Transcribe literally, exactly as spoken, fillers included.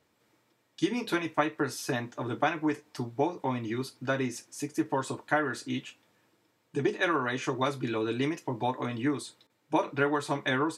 Giving twenty-five percent of the bandwidth to both O N Us, that is sixty-four subcarriers each, the bit error ratio was below the limit for both O N Us, but there were some errors